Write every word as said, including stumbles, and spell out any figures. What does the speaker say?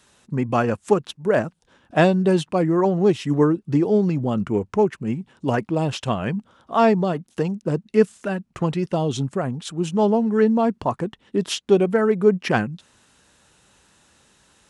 me by a foot's breadth, and as by your own wish you were the only one to approach me, like last time, I might think that if that twenty thousand francs was no longer in my pocket, it stood a very good chance